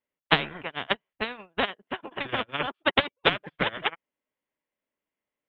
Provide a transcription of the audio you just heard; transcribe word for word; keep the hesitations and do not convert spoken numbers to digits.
I'm gonna assume that something Yeah, was that's something. that's fair.